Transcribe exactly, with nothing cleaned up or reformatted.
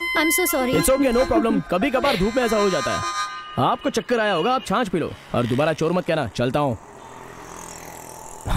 I'm so sorry. It's okay, no problem. कभी कभार धूप में ऐसा हो जाता है। आपको चक्कर आया होगा, आप छाछ पी लो और दोबारा चोर मत कहना। चलता हूँ।